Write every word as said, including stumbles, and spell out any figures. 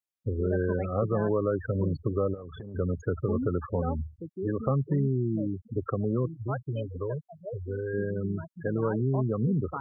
ואז אמרו עליי שאני מסוגל להלחין גם את ספר הטלפונים. הלחנתי בכמויות בלתי נגדות, ואלו היו ימים בכלל.